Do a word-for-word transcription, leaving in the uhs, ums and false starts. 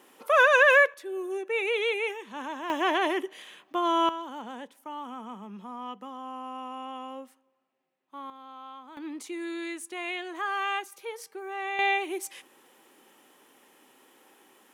to be had but from above. On Tuesday last his grace